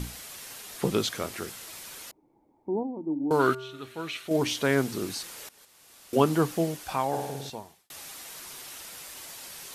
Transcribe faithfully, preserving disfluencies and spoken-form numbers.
for this country. Below are the words to the first four stanzas. Wonderful, powerful song.